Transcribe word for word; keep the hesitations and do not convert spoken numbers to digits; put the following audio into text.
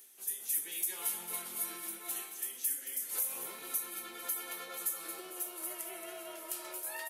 Since you've been gone, since you've been gone.